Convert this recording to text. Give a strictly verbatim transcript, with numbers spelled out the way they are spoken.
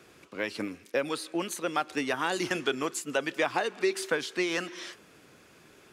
sprechen. Er muss unsere Materialien benutzen, damit wir halbwegs verstehen,